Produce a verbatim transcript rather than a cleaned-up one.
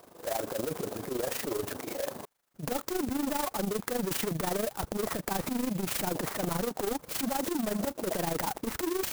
तैयार करने की प्रक्रिया शुरू हो चुकी है। डॉक्टर भीमराव अंबेडकर विश्वविद्यालय अपने सतासीवीं दीक्षांत समारोह को शिवाजी मंडप में कराएगा। इसके लिए